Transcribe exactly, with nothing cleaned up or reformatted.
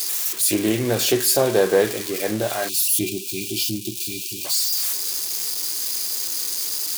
Sie legen das Schicksal der Welt in die Hände eines psychopathischen Betrügers.